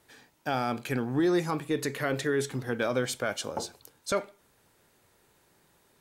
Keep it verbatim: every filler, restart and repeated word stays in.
um, can really help you get to contours compared to other spatulas. So